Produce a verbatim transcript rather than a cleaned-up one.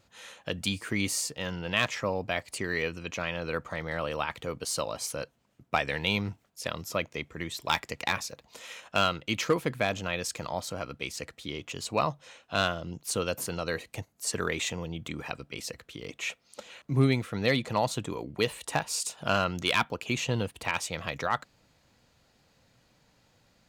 a decrease in the natural bacteria of the vagina that are primarily lactobacillus, that by their name sounds like they produce lactic acid. Um, atrophic vaginitis can also have a basic pH as well, um, so that's another consideration when you do have a basic pH. Moving from there, you can also do a whiff test. Um, the application of potassium hydroxide